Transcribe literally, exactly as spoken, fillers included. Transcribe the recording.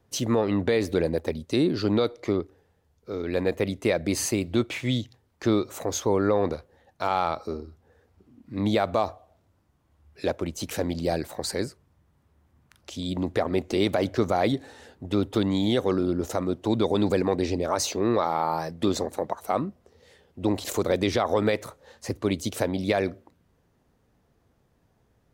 Effectivement, une baisse de la natalité. Je note que euh, la natalité a baissé depuis que François Hollande a euh, mis à bas la politique familiale française, qui nous permettait, vaille que vaille, de tenir le, le fameux taux de renouvellement des générations à deux enfants par femme. Donc il faudrait déjà remettre cette politique familiale